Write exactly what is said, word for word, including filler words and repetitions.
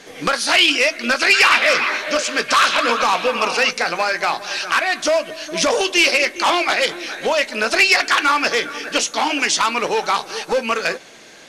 मरज़ई एक नजरिया है जो उसमें दाखिल होगा वो मरज़ई कहलवाएगा। अरे जो यहूदी है एक कौम है वो एक नजरिया का नाम है जो उस कौम में शामिल होगा वो मर